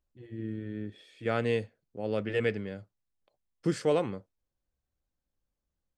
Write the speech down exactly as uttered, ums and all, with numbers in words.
Ee, yani vallahi bilemedim ya. Kuş falan mı?